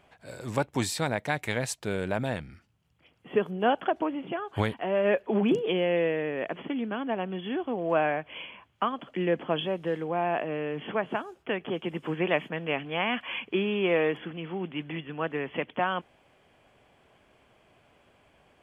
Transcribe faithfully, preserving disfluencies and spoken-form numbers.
Votre position à la C A Q reste la même? Sur notre position? Oui. Euh, oui, euh, absolument, dans la mesure où... Euh, entre le projet de loi euh, soixante qui a été déposé la semaine dernière et, euh, souvenez-vous, au début du mois de septembre,